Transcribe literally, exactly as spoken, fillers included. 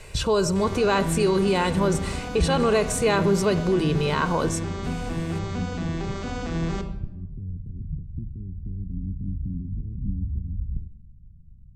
motivációhiányhoz és anorexiához vagy bulimiához.